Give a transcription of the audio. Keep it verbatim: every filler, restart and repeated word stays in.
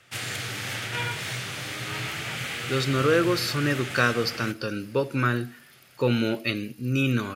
Los noruegos son educados tanto en bokmål como en nynorsk.